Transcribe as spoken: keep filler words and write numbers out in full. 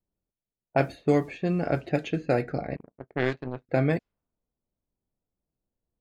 Absorption of tetracycline occurs in the stomach